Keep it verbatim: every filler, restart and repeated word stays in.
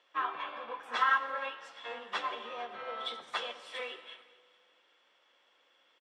Books and operates. We gotta hear rules just to get it straight.